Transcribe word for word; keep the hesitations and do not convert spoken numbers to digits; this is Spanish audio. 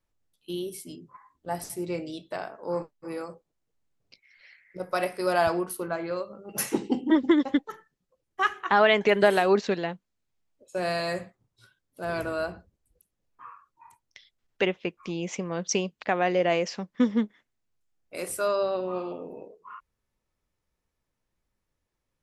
Y sí, la sirenita, obvio. Me parezco igual a la Úrsula, yo. Ahora entiendo a la Úrsula. Sí, la verdad. Perfectísimo. Sí, cabal era eso. Eso